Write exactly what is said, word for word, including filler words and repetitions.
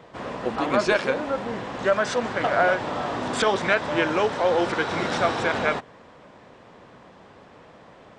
Op dingen nou, zeggen? Ja, maar sommige, uh, zoals net, je loopt al over de tenues, zou ik zeggen.